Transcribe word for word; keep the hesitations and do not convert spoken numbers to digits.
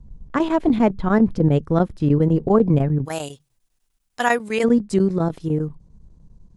I haven't had time to make love to you in the ordinary way, but I really do love you.